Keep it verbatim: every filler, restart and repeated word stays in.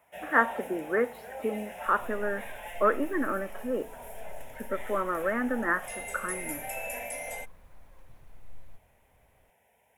You have to be rich, skinny, popular, or even own a cape to perform a random act of kindness.